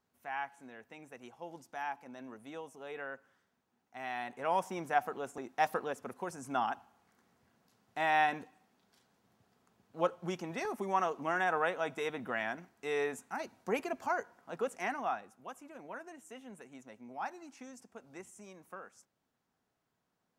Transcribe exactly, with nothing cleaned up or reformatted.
facts, and there are things that he holds back and then reveals later. And it all seems effortlessly, effortless, but of course it's not. And what we can do if we want to learn how to write like David Grann is, all right, break it apart. Like, let's analyze. What's he doing? What are the decisions that he's making? Why did he choose to put this scene first?